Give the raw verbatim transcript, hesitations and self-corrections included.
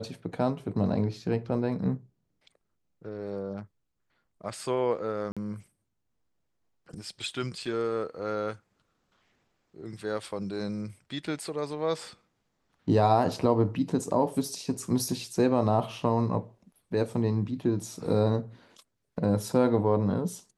relativ bekannt, wird man eigentlich direkt dran denken. Äh, ach so, ähm, das ist bestimmt hier äh, irgendwer von den Beatles oder sowas. Ja, ich glaube Beatles auch. Wüsste ich jetzt, müsste ich selber nachschauen, ob wer von den Beatles äh, äh, Sir geworden ist.